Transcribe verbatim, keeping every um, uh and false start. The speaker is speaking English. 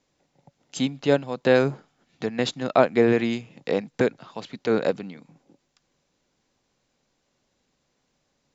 Kim Tian Hotel, the National Art Gallery and Third Hospital Avenue